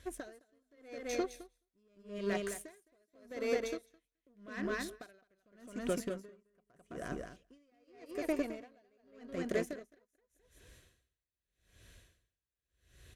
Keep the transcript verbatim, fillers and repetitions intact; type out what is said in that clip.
de sus derechos y el acceso a esos derechos humanos para la persona en situación de discapacidad. Y de ahí es que se genera la ley noventa y tres.